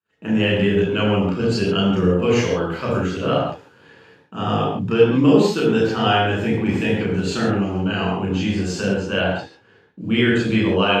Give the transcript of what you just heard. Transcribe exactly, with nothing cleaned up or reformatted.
and the idea that no one puts it under a bushel or covers it up. Uh, but most of the time, I think we think of the Sermon on the Mount when Jesus says that we are to be the light